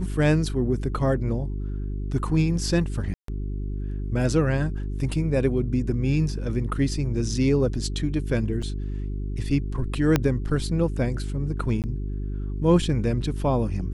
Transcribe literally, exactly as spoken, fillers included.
friends were with the cardinal, the queen sent for him. Mazarin, thinking that it would be the means of increasing the zeal of his two defenders if he procured them personal thanks from the queen, motioned them to follow him.